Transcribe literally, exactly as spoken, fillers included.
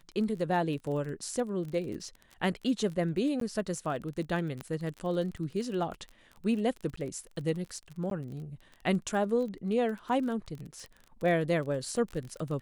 into the valley for several days, and each of them being satisfied with the diamonds that had fallen to his lot, we left the place the next morning, and travelled near high mountains, where there were serpents of a